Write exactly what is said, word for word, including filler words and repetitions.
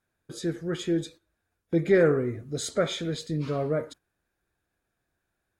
Richard Viguerie, the specialist in directing.